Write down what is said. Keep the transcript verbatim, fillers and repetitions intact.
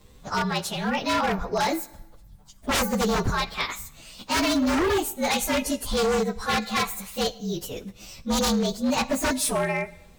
on my channel right now, or was, was the video podcast. And I noticed that I started to tailor the podcast to fit YouTube, meaning making the episode shorter,